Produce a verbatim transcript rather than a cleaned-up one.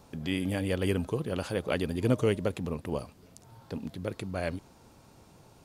di ñaan yàlla yërëm ko yàlla xaree ko àjjana ji gën a koy ci barki borom Tuubaa te ci barki baayam